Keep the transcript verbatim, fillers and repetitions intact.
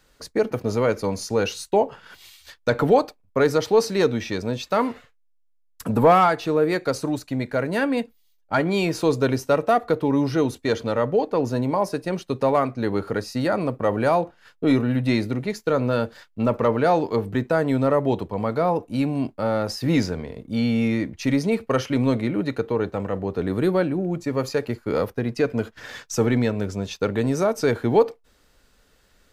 экспертов, называется он слэш сто. Так вот, произошло следующее. Значит, там два человека с русскими корнями, они создали стартап, который уже успешно работал, занимался тем, что талантливых россиян направлял, ну и людей из других стран направлял в Британию на работу, помогал им э, с визами. И через них прошли многие люди, которые там работали в Революте, во всяких авторитетных современных, значит, организациях. И вот